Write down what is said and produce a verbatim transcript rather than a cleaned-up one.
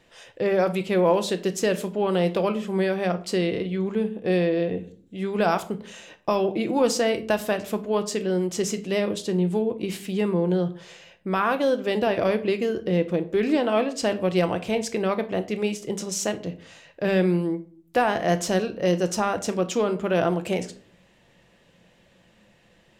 Øh, og vi kan jo oversætte det til, at forbrugerne er i dårligt humør herop til jule, øh, juleaften. Og i U S A, der faldt forbrugertilliden til sit laveste niveau i fire måneder. Markedet venter i øjeblikket øh, på en bølge af nøgletal, hvor de amerikanske nok er blandt de mest interessante. Øhm, der er tal, øh, der tager temperaturen på det amerikanske